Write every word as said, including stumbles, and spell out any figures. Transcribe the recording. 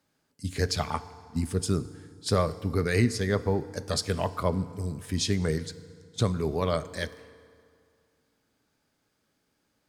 i Katar lige for tiden. Så du kan være helt sikker på, at der skal nok komme nogle phishing mails, som lover dig, at